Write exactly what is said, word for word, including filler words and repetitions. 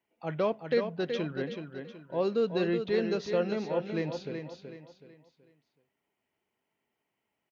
adopted the children, although they retained the surname of Lindsay.